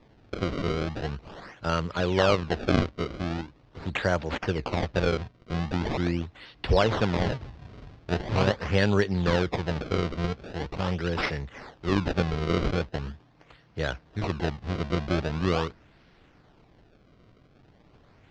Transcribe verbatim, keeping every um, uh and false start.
and um, I love the fact that he, he travels to the Capitol in D C twice a month with handwritten notes of encouragement for Congress and reads them and lives with them. Yeah, he's a good, he's a good dude, and you are